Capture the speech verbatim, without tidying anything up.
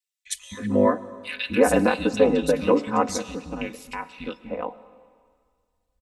It's more. Yeah, and that's, yeah, and that's the thing, is that those contracts were signed after Hail.